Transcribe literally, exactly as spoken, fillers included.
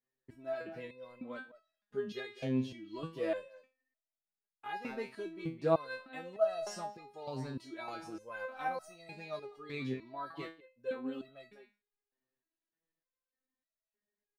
from that depending on what projections you look at. I think they could be done unless something falls into Alex's lap. I don't see anything on the free agent market that really makes